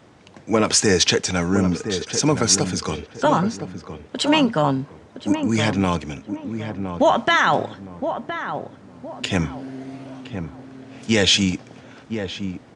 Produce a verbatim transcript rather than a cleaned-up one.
Went upstairs, checked in her room. Some of her stuff is gone. Gone? What do you mean gone? What do you mean We gone? had an argument. We had an argument. What about? What about? Kim. Kim. Yeah, she... Yeah, she...